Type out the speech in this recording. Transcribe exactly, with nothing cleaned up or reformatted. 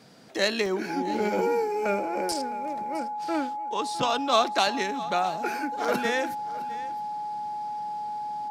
tẹ́lẹ̀ wò ó sọ́nà tá lè gbà tá lè